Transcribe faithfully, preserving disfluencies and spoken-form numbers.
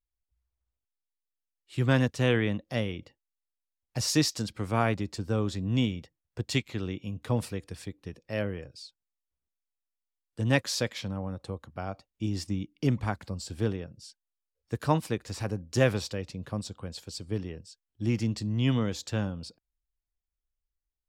Humanitarian aid. Assistance provided to those in need, particularly in conflict-affected areas. The next section I want to talk about is the impact on civilians. The conflict has had a devastating consequence for civilians, leading to numerous terms